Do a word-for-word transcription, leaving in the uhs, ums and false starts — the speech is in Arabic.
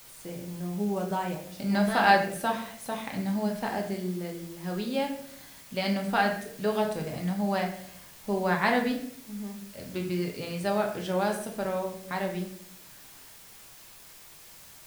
انه هو ضايع، انه فقد صح صح انه هو فقد الهويه لانه فقد لغته، لانه هو هو عربي يعني جواز سفره عربي